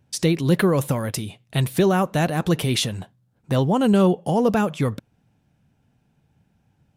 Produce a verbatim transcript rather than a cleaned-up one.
State Liquor Authority, and fill out that application. They'll want to know all about your